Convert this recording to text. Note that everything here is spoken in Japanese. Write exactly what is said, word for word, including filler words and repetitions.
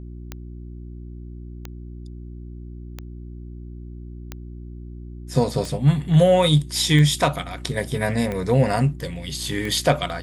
そうそうそう。んもう一周したから、キラキラネームどうなんてもう一周したから、